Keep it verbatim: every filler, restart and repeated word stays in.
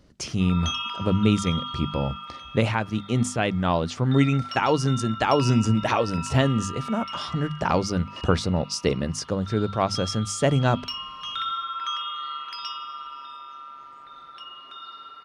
team of amazing people. They have the inside knowledge from reading thousands and thousands and thousands, tens, if not one hundred thousand personal statements, going through the process and setting up